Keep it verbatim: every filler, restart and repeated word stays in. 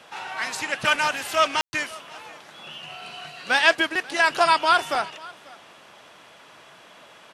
And you see the turnout is so massive. Mais un public qui est encore à Morphe.